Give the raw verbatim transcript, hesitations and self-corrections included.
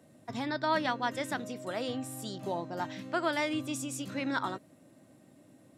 聽得多，又或者甚至乎咧已經試過㗎啦。不過咧呢支 C C Cream 咧，我諗